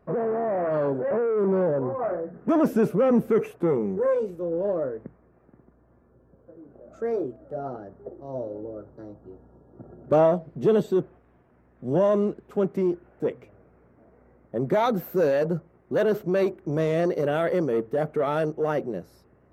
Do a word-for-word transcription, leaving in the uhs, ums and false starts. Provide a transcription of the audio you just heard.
The Lord. Amen. Lord. Genesis one sixteen. Praise the Lord. Praise God. Oh, Lord, thank you. By Genesis one twenty-six. And God said, let us make man in our image, after our likeness,